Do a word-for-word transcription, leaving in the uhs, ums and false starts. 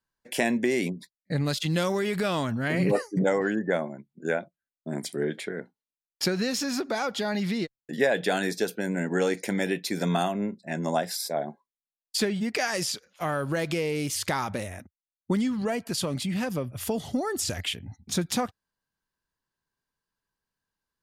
It can be. Unless you know where you're going, right? Unless you know where you're going. Yeah, that's very true. So this is about Johnny V. Yeah, Johnny's just been really committed to the mountain and the lifestyle. So you guys are a reggae ska band. When you write the songs, you have a full horn section. So talk